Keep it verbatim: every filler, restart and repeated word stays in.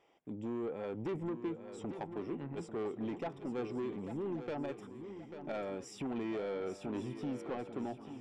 de euh, développer son propre jeu, parce que les cartes qu'on va jouer vont nous permettre, euh, si on les, euh, si on les utilise correctement,